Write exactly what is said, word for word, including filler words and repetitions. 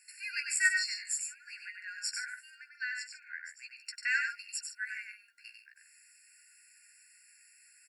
Few exceptions, the only windows are folding glass doors leading to balconies overhanging the pavement.